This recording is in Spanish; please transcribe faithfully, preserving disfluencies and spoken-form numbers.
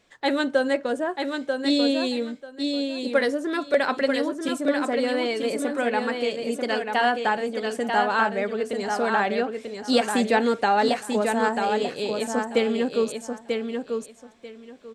Hay un montón de cosas, hay un montón de y, cosas, hay un montón de y, cosas. Y por eso se me, pero aprendí muchísimo en serio de, de ese programa que de, literal programa cada que tarde yo me sentaba a ver porque tenía su horario y así yo anotaba las cosas, yo anotaba las cosas, esos términos que esos términos que